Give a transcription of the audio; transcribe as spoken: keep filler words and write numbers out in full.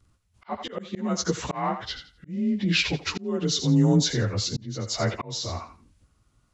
Habt ihr euch jemals gefragt, wie die Struktur des Unionsheeres in dieser Zeit aussah?